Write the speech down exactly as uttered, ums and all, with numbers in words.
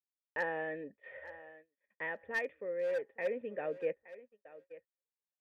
and I applied for it. I don't think I'll get. I don't think I'll get.